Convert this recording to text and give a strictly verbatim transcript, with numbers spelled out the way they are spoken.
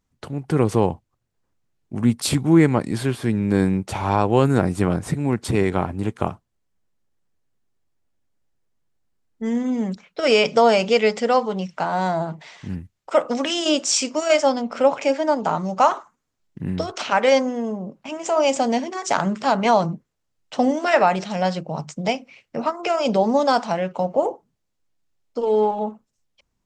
통틀어서 우리 지구에만 있을 수 있는 자원은 아니지만 생물체가 아닐까? 음, 또 얘, 너 얘기를 들어보니까, 음, 그, 우리 지구에서는 그렇게 흔한 나무가 음. 또 다른 행성에서는 흔하지 않다면 정말 말이 달라질 것 같은데? 환경이 너무나 다를 거고, 또